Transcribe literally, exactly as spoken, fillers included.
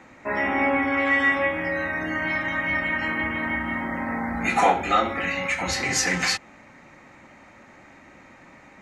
E qual o plano para a gente conseguir sair disso?